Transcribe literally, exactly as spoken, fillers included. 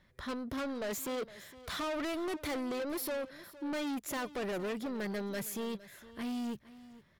ꯐꯝꯐꯝ ꯑꯁꯤ ꯊꯥꯎꯔꯦꯛꯅ ꯊꯜꯂꯤ ꯑꯃꯁꯨꯡ ꯃꯩ ꯆꯥꯛꯄ ꯔꯕꯔꯒꯤ ꯃꯅꯝ ꯑꯁꯤ ꯑꯩ